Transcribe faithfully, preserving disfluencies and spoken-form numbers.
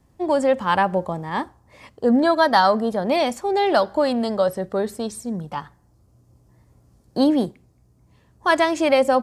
곳을 바라보거나 음료가 나오기 전에 손을 넣고 있는 것을 볼 수 있습니다. 이 위. 화장실에서